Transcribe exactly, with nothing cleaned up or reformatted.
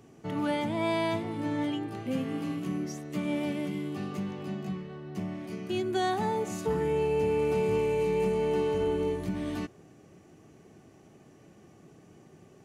dwelling place there in the sweet